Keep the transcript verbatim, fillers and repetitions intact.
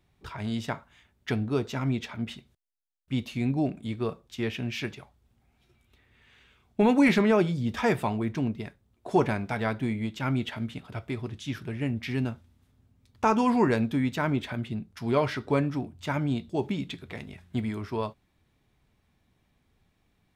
谈一下整个加密产品，并提供一个切身视角。我们为什么要以以太坊为重点，扩展大家对于加密产品和它背后的技术的认知呢？大多数人对于加密产品主要是关注加密货币这个概念。你比如说